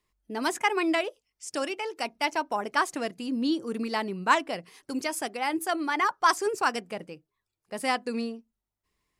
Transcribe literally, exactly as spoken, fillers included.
नमस्कार मंडळी, स्टोरीटेल कट्टाच्या पॉडकास्टवरती मी उर्मिला निंबाळकर तुमच्या सगळ्यांचं मनापासून स्वागत करते. कसे आहात तुम्ही?